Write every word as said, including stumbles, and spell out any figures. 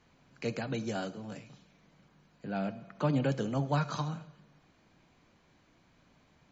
Kể cả bây giờ cũng vậy. Là có những đối tượng nó quá khó.